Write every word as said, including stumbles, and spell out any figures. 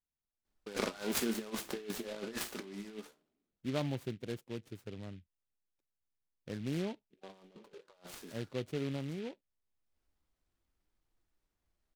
rancios ya ustedes, ya destruidos. Íbamos en tres coches, hermano. ¿El mío? No, no te pases. ¿El coche de un amigo?